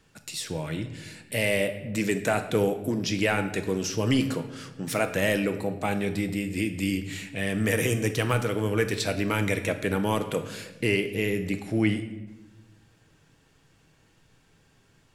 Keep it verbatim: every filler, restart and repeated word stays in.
fatti suoi, è diventato un gigante con un suo amico, un fratello, un compagno di, di, di, di eh, merende, chiamatelo come volete, Charlie Munger, che è appena morto e, e di cui